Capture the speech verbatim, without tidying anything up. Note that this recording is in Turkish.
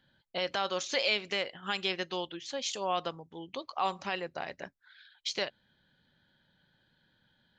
E, daha doğrusu evde hangi evde doğduysa işte o adamı bulduk. Antalya'daydı. İşte